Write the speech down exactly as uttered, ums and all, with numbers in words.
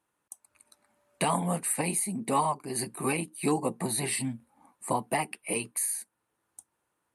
Downward facing dog is a great yoga position for backaches.